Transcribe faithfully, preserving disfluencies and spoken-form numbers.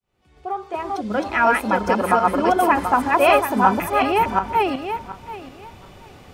ព្រមទាំងជំរុញឲ្យសមាជិករបស់ខ្លួនសាងសង់ផ្ទះសម្រាប់គ្នា